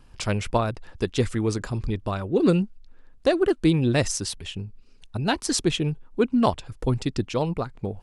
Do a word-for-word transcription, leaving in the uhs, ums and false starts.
transpired that Jeffrey was accompanied by a woman, there would have been less suspicion, and that suspicion would not have pointed to John Blackmore.